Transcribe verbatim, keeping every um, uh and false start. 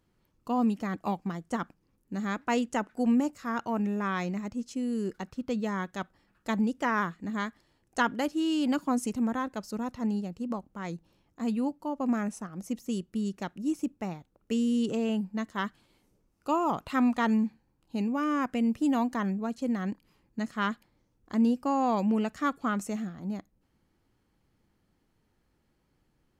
ก็มีการออกหมายจับนะคะไปจับกุมแม่ค้าออนไลน์นะคะที่ชื่ออาทิตยากับกันนิกานะคะจับได้ที่นครศรีธรรมราชกับสุราษฎร์ธานีอย่างที่บอกไปอายุก็ประมาณสามสิบสี่ปีกับยี่สิบแปดปีเองนะคะก็ทำกันเห็นว่าเป็นพี่น้องกันว่าเช่นนั้นนะคะอันนี้ก็มูลค่าความเสียหายเนี่ย